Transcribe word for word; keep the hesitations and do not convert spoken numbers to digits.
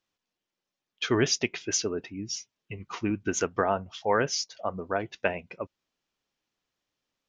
Touristic facilities include the Zabran Forest on the right bank of the Danube.